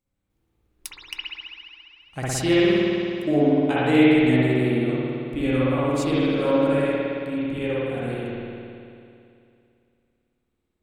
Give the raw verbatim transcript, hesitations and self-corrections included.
Achiel kuom adek nyadiriyo, piero auchiel romre gi piero ariyo.